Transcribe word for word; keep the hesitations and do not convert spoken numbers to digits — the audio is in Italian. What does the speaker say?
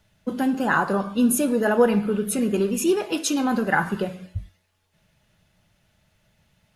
Debutta in teatro, in seguito lavora in produzioni televisive e cinematografiche.